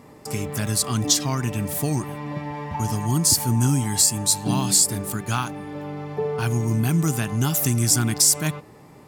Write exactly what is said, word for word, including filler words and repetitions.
that is uncharted and foreign, where the once familiar seems lost and forgotten. I will remember that nothing is unexpected.